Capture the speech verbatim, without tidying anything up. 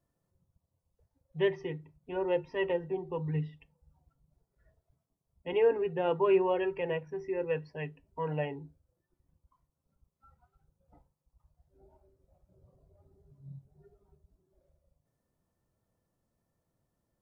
That's it. Your website has been published. Anyone with the above U R L can access your website online.